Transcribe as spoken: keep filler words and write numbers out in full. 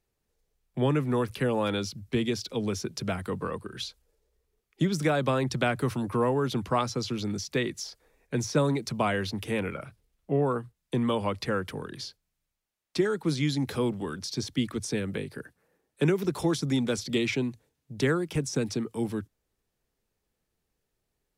one of North Carolina's biggest illicit tobacco brokers. He was the guy buying tobacco from growers and processors in the States and selling it to buyers in Canada, or in Mohawk territories. Derek was using code words to speak with Sam Baker, and over the course of the investigation, Derek had sent him over